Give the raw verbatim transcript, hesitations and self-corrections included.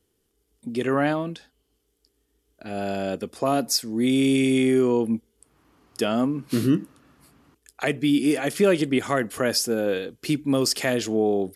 get around. Uh, the plot's real dumb. Mm-hmm. I'd be, I feel like it'd be hard pressed. The pe- most casual